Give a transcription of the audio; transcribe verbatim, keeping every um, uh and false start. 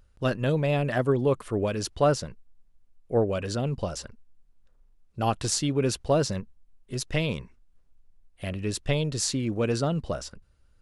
Let no man ever look for what is pleasant, or what is unpleasant. Not to see what is pleasant is pain, and it is pain to see what is unpleasant.